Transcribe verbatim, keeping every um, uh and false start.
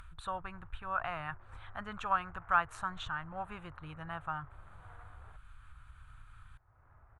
absorbing the pure air and enjoying the bright sunshine more vividly than ever.